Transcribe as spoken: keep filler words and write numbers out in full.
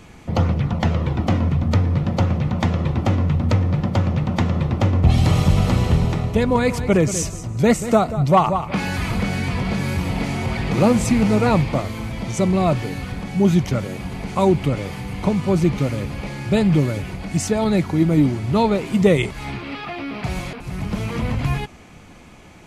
Demo Express dvesta dva. Lansirna rampa za mlade, muzičare, autore, kompozitore, bendove i sve one koji imaju nove ideje.